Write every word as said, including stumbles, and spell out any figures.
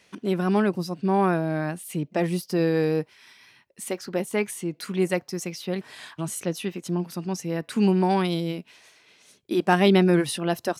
Et vraiment le consentement, heu, c'est pas juste, heu, sexe ou pas sexe, c'est tous les actes sexuels. J'insiste là-dessus, effectivement, le consentement, c'est à tout moment et et pareil même, heu, sur l'after